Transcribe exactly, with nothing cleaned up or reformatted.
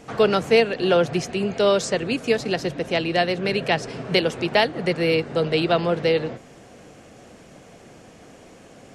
Conocer los distintos servicios y las especialidades médicas del hospital, desde donde íbamos de